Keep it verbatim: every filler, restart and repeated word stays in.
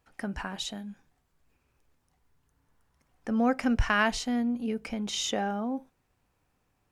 compassion. The more compassion you can show,